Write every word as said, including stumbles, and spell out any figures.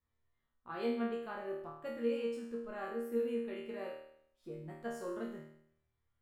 Iron வண்டிக்காரரு பக்கத்திலேயே எச்சில் துப்புறாரு, சிறுநீர் கழிக்கிறாரு. என்னத்த சொல்றது?